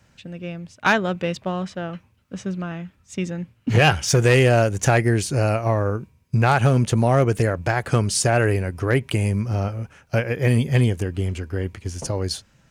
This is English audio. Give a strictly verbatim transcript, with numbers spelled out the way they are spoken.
watching the games. I love baseball, so this is my season. Yeah, so they uh, the Tigers uh, are not home tomorrow, but they are back home Saturday in a great game. Uh, uh, any any of their games are great because it's always